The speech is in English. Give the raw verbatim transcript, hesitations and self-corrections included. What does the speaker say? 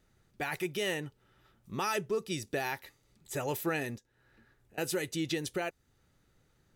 Back again. My bookie's back. Tell a friend. That's right, D J's Pratt.